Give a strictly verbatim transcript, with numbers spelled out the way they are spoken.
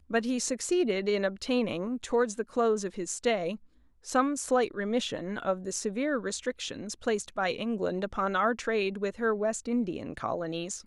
but he succeeded in obtaining, towards the close of his stay, some slight remission of the severe restrictions placed by England upon our trade with her West Indian colonies.